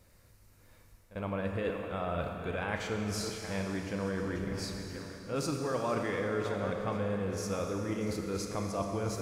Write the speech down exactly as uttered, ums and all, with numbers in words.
And I'm going to hit uh, good actions and regenerate readings. Now, this is where a lot of your errors are going to come in, is uh, the readings that this comes up with.